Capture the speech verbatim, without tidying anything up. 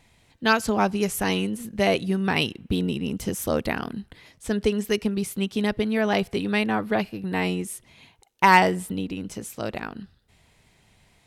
Not so obvious signs that you might be needing to slow down. Some things that can be sneaking up in your life that you might not recognize as needing to slow down.